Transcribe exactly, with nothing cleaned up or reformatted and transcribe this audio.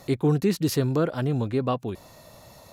एकुणतीस डिसेंबर आनी म्हगे बापूय